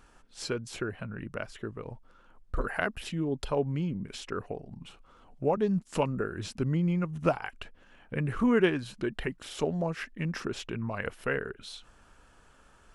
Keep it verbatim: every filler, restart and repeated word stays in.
said Sir Henry Baskerville. "Perhaps you will tell me, Mister Holmes, what in thunder is the meaning of that, and who it is that takes so much interest in my affairs?"